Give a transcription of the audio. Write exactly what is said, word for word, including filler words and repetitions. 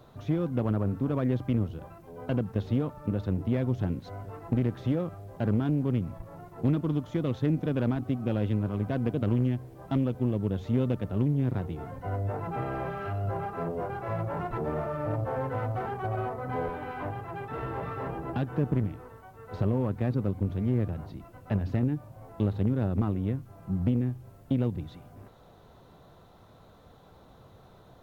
Acció de Bonaventura Vallespinosa. Adaptació de Santiago Sanz. Direcció Armand Bonin. Una producció del Centre Dramàtic de la Generalitat de Catalunya amb la col·laboració de Catalunya Ràdio. Acte primer. Saló a casa del conseller Agazzi. En escena, la senyora Amàlia, Vina i l'Audici.